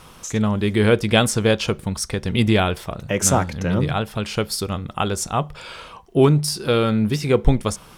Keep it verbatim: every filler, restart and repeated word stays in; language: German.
Genau, dir gehört die ganze Wertschöpfungskette im Idealfall. Exakt. Ne? Im ja. Idealfall schöpfst du dann alles ab. Und äh, ein wichtiger Punkt, was